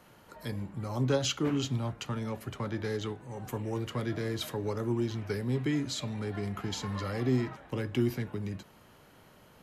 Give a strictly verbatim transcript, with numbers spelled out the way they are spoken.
in non-desk schools not turning up for twenty days or for more than twenty days for whatever reason they may be. Some may be increased anxiety, but I do think we need